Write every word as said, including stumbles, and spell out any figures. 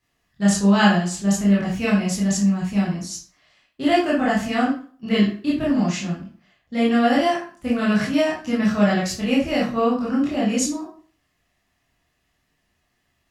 las jugadas, las celebraciones y las animaciones, y la incorporación del Hypermotion, la innovadora tecnología que mejora la experiencia de juego con un realismo